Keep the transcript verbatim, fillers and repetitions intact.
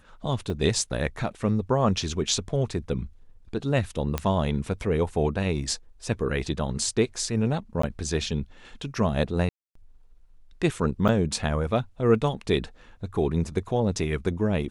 After this they are cut from the branches which supported them, but left on the vine for three or four days, separated on sticks in an upright position to dry at leisure. Different modes, however, are adopted according to the quality of the grape.